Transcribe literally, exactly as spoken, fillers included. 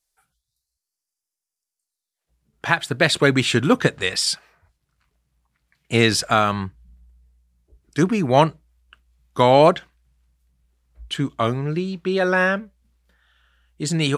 perhaps the best way we should look at this is, um, do we want God to only be a lamb? Isn't he